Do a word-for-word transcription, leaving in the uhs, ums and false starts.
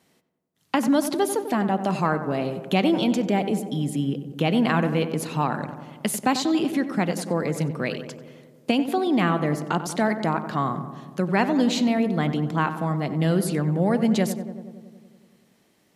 As most of us have found out the hard way, getting into debt is easy, getting out of it is hard, especially if your credit score isn't great. Thankfully now there's Upstart dot com, the revolutionary lending platform that knows you're more than just